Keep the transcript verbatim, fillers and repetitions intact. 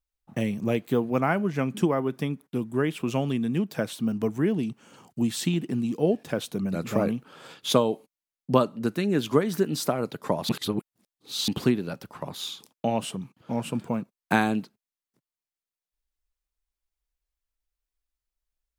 Hey, like uh, when I was young too, I would think the grace was only in the New Testament, but really we see it in the Old Testament. That's Johnny. Right. So, but the thing is, grace didn't start at the cross. So we completed at the cross. Awesome. Awesome point. And